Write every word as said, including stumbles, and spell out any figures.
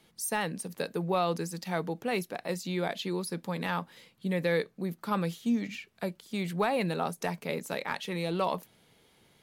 sense of that the world is a terrible place. But as you actually also point out, you know, there we've come a huge, a huge way in the last decades. Like actually a lot of